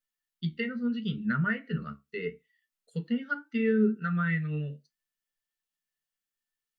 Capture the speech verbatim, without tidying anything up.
一定のその時期に名前っていうのがあって、古典派っていう名前の